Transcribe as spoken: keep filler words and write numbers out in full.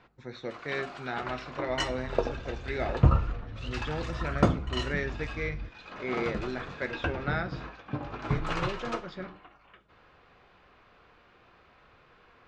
profesor que nada más ha trabajado en el sector privado, en muchas ocasiones ocurre es de que eh, las personas en muchas ocasiones